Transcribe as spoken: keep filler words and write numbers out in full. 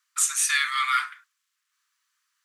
acessível, né?